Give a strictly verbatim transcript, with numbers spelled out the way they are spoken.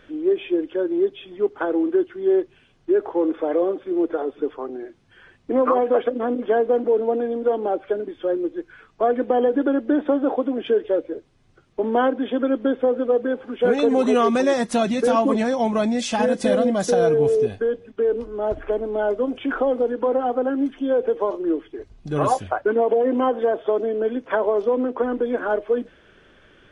یه شرکت یه چیزی رو پرونده توی یه کنفرانسی متاسفانه. اینا برداشتن همین کردن به عنوان نمیدونم مسکن بیست و پنج متری. و اگه بلده بره بسازه خودمون شرکته. و مردشه بره بسازه و بفروشه. این مدیر عامل اتحادیه تعاونی‌های عمرانی شهر تهران مسئله رو گفته. به, به مسکن مردم چی کار داری؟ بار اولا نیست که اتفاق میفته. درسته. بنابراین من رسانه ملی تقاضا میکنم به این حرفای